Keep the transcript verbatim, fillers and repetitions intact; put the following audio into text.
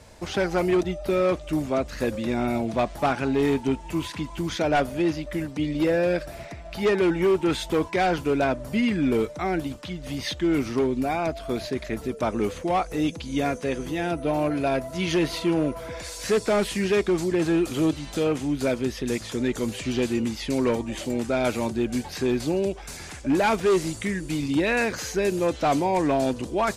Chers amis auditeurs, tout va très bien. On va parler de tout ce qui touche à la vésicule biliaire, qui est le lieu de stockage de la bile, un liquide visqueux jaunâtre sécrété par le foie et qui intervient dans la digestion. C'est un sujet que vous les auditeurs, vous avez sélectionné comme sujet d'émission lors du sondage en début de saison. La vésicule biliaire, c'est notamment l'endroit